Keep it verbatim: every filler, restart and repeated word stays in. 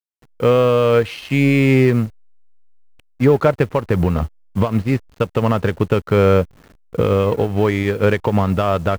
uh, și e o carte foarte bună. V-am zis săptămâna trecută că uh, o voi recomanda dacă